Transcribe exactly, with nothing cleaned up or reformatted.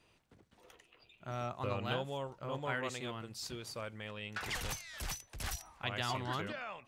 Uh, on so the left. No more, oh, no more running up and suicide meleeing people. I, I down one. Down.